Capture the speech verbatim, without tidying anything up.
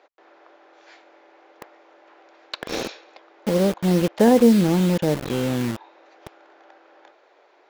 Урок на гитаре номер один.